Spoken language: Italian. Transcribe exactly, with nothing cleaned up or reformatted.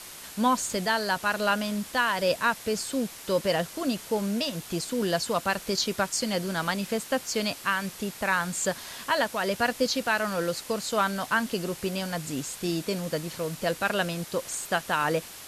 mosse dalla parlamentare a Pesutto per alcuni commenti sulla sua partecipazione ad una manifestazione anti-trans, alla quale parteciparono lo scorso anno anche gruppi neonazisti, tenuta di fronte al Parlamento statale.